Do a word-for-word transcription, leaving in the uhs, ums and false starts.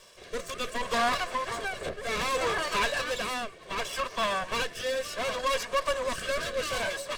نرفض الفوضى، التعاون مع الامن العام، مع الشرطه، مع الجيش، هذا واجب وطني واخلاقي وشرعي.